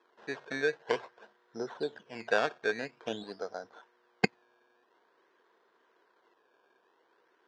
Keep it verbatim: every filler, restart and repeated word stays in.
Gefühl, fest, lustig und charakterlich kennen Sie bereits.